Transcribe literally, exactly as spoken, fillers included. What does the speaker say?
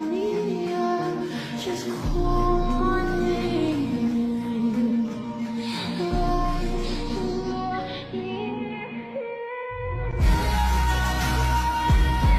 Just call my name.